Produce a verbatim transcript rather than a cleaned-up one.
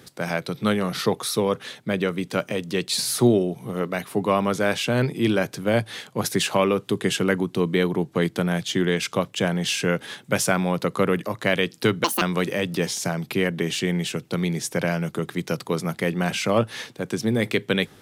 Tehát ott nagyon sokszor megy a vita egy-egy szó megfogalmazásán, illetve azt is hallottuk, és a legutóbbi Európai Tanácsi Ülés kapcsán is beszámoltak arra, hogy akár egy többes szám vagy egyes szám kérdésén is ott a miniszterelnökök vitatkoznak egymással. Tehát ez mindenképpen egy